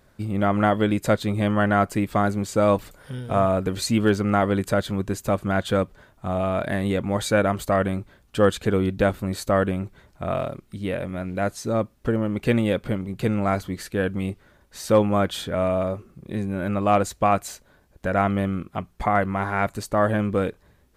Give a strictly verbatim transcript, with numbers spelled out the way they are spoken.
You know, I'm not really touching him right now till he finds himself. Mm-hmm. Uh, the receivers, I'm not really touching with this tough matchup. Uh, and, yeah, Morset, I'm starting. George Kittle, you're definitely starting. Uh, yeah, man, that's uh, pretty much McKinnon. Yeah, McKinnon last week scared me so much uh, in, in a lot of spots that I'm in. I probably might have to start him, but